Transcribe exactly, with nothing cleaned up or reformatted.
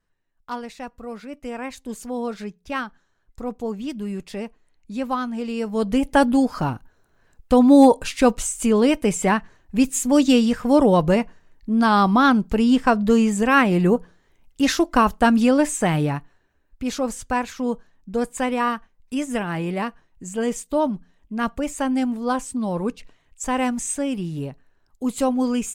а лише прожити решту свого життя, проповідуючи Євангеліє води та духа. Тому, щоб зцілитися від своєї хвороби, Нааман приїхав до Ізраїлю і шукав там Єлисея. Пішов спершу до царя Ізраїля з листом, написаним власноруч царем Сирії. У цьому листі